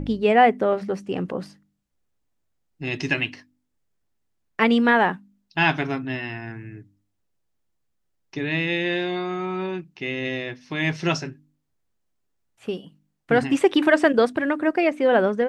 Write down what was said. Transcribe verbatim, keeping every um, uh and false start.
taquillera de todos los tiempos. Eh, Titanic. Animada. Ah, perdón. em, creo que fue Frozen. Sí. Pero Ujú. dice aquí Frozen dos, pero no creo que haya sido la dos.